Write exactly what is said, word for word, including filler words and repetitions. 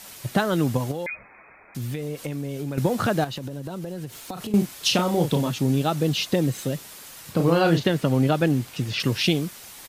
נתן לנו בראש, והם עם אלבום חדש, הבן אדם בין איזה פאקינג תשע מאות או משהו, הוא נראה בין שתים עשרה, טוב, הוא לא נראה בין שתים עשרה, אבל הוא נראה בין כזה שלושים,